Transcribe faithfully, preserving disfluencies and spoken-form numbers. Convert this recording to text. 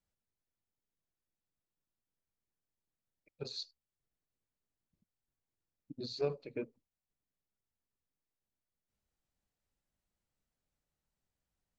بس بالظبط كده.